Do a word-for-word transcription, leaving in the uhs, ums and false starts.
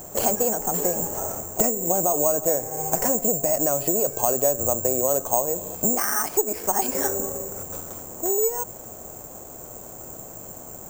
canteen or something. Then what about Walter? I kind of feel bad now. Should we apologize or something? You want to call him? Nah, he'll be fine. Yeah.